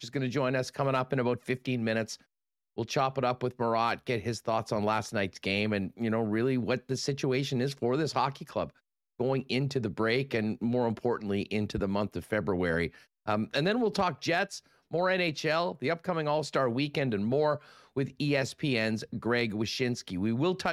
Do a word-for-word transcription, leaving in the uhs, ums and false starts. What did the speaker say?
She's going to join us coming up in about fifteen minutes. We'll chop it up with Murat, get his thoughts on last night's game and, you know, really what the situation is for this hockey club going into the break and, more importantly, into the month of February. Um, and then we'll talk Jets, more N H L, the upcoming All-Star Weekend, and more with E S P N's Greg Wyshynski. We will touch